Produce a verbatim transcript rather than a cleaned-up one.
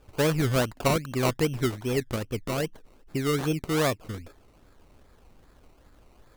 For he heard Pod gulping his grape at the pipe. He was interrupted.